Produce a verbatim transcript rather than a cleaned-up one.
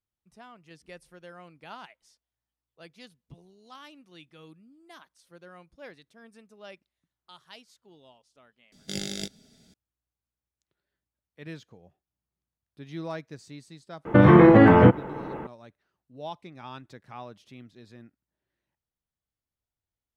town just gets for their own guys. Like, just blindly go nuts for their own players. It turns into, like, a high school all-star game. It is cool. Did you like the C C stuff? Like, walking on to college teams isn't